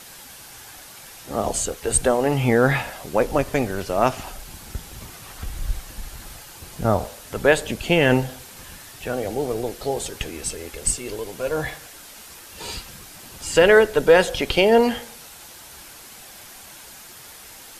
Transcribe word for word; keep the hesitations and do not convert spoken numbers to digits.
I'll set this down in here, wipe my fingers off. Now, the best you can, Johnny, I'll move it a little closer to you so you can see it a little better. Center it the best you can.